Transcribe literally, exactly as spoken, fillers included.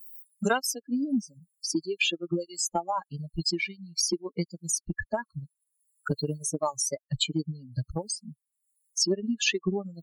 Граф Сакриензе, сидевший во главе стола и на протяжении всего этого спектакля, который назывался очередным допросом, сверливший Гронена